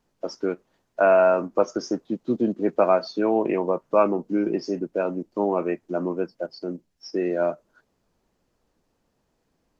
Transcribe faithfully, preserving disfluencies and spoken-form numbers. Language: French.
parce que euh, parce que c'est toute une préparation et on va pas non plus essayer de perdre du temps avec la mauvaise personne. C'est euh,